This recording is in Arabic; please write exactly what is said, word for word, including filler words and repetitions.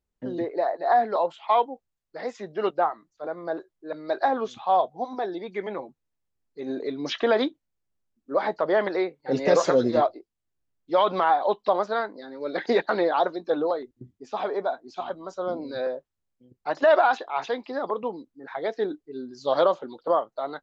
لاهله او اصحابه بحيث يدوا له الدعم. فلما لما الاهل واصحاب هم اللي بيجي منهم المشكله دي، الواحد طب يعمل ايه؟ يعني يروح يقعد مع قطه مثلا يعني، ولا يعني عارف انت اللي هو ايه، يصاحب ايه بقى؟ يصاحب مثلا هتلاقي بقى عشان كده برضو من الحاجات الظاهره في المجتمع بتاعنا